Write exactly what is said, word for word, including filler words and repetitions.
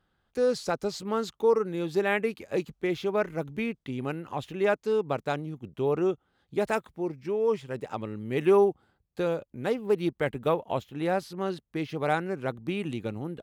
تہٕ ستھَس منٛز کوٚر نیوزی لینڈٕکۍ أکۍ پیشہٕ ور رگبی ٹیمن آسٹریلیا تہٕ برطانیہُک دورٕ، یتھ اکھ پُرجوش ردعمل میٛلیوو تہٕ نوِ ؤریہِ پٮ۪ٹھٕ گوٚو آسٹریلیاہس منٛز پیشہٕ ورانہٕ رگبی لیگن ہُنٛد